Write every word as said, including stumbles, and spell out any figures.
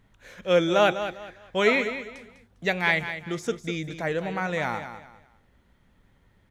เออเลิศเฮ้ยยังไงรู้สึกดีใจด้วยมากๆเลยอ่ะ